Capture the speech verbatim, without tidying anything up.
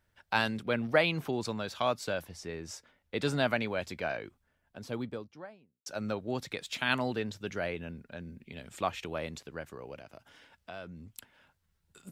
And when rain falls on those hard surfaces, it doesn't have anywhere to go. And so we build drains, and the water gets channeled into the drain and, and you know, flushed away into the river or whatever. Um,